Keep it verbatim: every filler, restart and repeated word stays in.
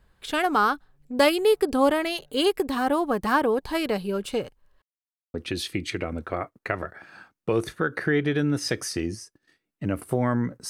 ક્ષણમાં દૈનિક ધોરણે એક ધારો વધારો થઈ રહ્યો છે. Which is featured on the co- cover. Both were created in the sixties in a form